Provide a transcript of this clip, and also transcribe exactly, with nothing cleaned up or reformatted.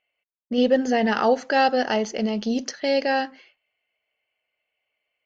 Neben seiner Aufgabe als Energieträger